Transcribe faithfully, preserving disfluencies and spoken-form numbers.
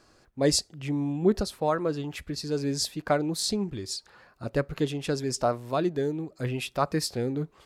Mas, de muitas formas, a gente precisa, às vezes, ficar no simples. Até porque a gente, às vezes, está validando, a gente está testando